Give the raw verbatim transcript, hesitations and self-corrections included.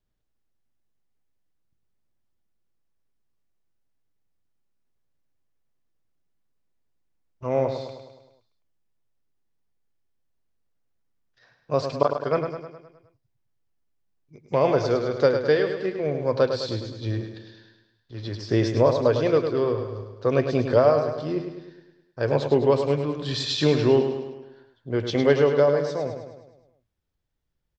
Nossa, nossa, que bacana. Não, mas eu, eu- até eu fiquei com vontade de, de, de, de ter isso. Nossa, imagina eu tô- estando aqui em casa, aqui, aí vamos supor, eu gosto muito de assistir um jogo. Meu time vai jogar lá em São